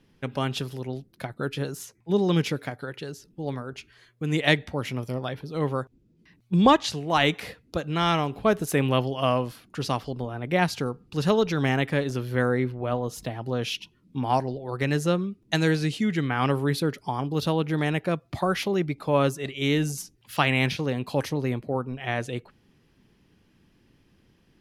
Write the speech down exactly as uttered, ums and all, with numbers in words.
a bunch of little cockroaches, little immature cockroaches will emerge when the egg portion of their life is over. Much like, but not on quite the same level of Drosophila melanogaster, Blatella germanica is a very well-established model organism, and there's a huge amount of research on Blatella germanica, partially because it is financially and culturally important as a